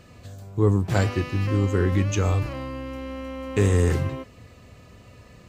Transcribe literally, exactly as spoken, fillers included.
Whoever packed it didn't do a very good job. And